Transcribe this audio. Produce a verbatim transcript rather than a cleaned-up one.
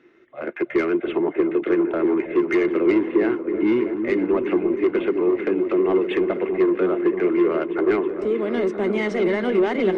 Efectivamente, somos ciento treinta municipios y provincias y en nuestro municipio se produce en torno al ochenta por ciento del aceite de oliva español. Sí, bueno, España es el gran olivar y la